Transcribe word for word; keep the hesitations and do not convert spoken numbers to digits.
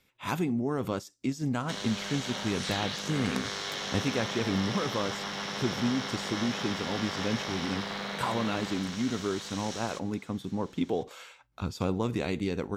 having more of us is not intrinsically a bad thing. I think actually having more of us could lead to solutions and all these eventually, you know, colonizing the universe and all that only comes with more people. Uh, so I love the idea that we're